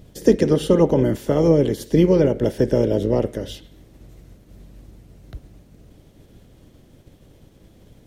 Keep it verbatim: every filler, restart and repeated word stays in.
Este quedó solo comenzado el estribo de la placeta de las Barcas.